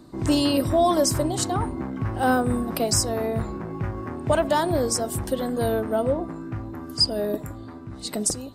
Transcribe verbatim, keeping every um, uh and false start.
The haul is finished now. Um, okay, so what I've done is I've put in the rubble, so as you can see.